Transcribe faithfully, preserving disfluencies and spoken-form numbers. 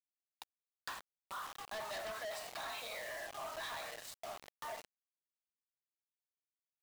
I never pressed my hair on the highest.